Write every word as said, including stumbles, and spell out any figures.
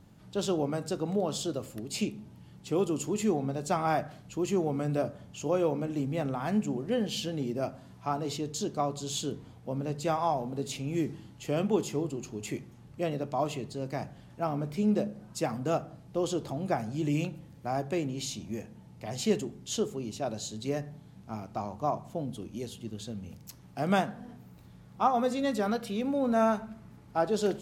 这是我们这个末世的福气。求主除去我们的障碍，除去我们的所有我们里面拦阻认识你的哈那些至高之事，我们的骄傲，我们的情欲，全部求主除去。愿你的宝血遮盖，让我们听的讲的都是同感一灵，来被你喜悦。感谢主赐福以下的时间啊，祷告奉主耶稣基督圣名，阿们。好，我们今天讲的题目呢啊，就是